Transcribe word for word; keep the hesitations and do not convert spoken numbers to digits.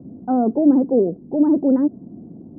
เออกู้มาให้กูกู้มาให้กูนะ